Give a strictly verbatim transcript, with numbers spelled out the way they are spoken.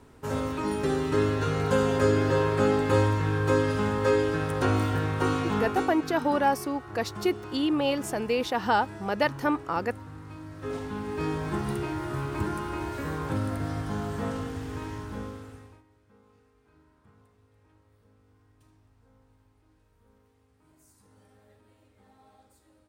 गतपञ्चहोरासु कश्चित् ईमेल् सन्देशः मदर्थम् आगतः?